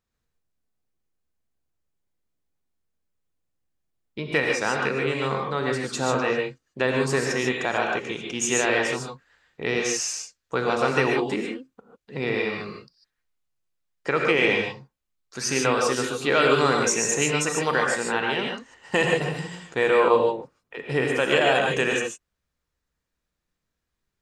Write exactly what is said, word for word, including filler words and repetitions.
Interesante, oye, no, no había escuchado de, de algún sensei de karate que quisiera eso. Es pues bastante útil. Eh, creo que pues si lo, si lo sugiero a alguno de mis sensei, no sé cómo reaccionarían, pero eh, estaría interesante.